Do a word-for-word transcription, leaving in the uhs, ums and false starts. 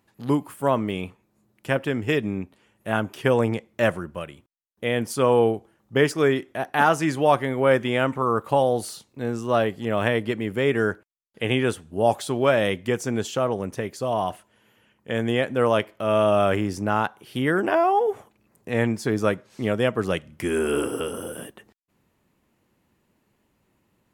Luke from me, kept him hidden, and I'm killing everybody. And so basically, as he's walking away, the Emperor calls and is like, you know, hey, get me Vader. And he just walks away, gets in the shuttle, and takes off. And the, they're like, uh, he's not here now? And so he's like, you know, the Emperor's like, good.